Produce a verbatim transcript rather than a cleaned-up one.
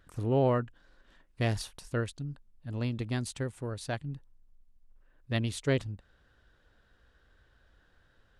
The Lord, gasped Thurston, and leaned against her for a second. Then he straightened.